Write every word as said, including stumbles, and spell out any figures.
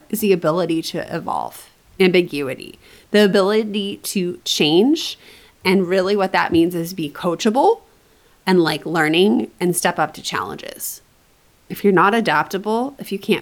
is the ability to evolve, ambiguity, the ability to change. And really what that means is be coachable and like learning and step up to challenges. If you're not adaptable, if you can't